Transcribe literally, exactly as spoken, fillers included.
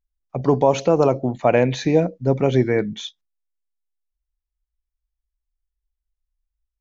a proposta de la Conferència de Presidents.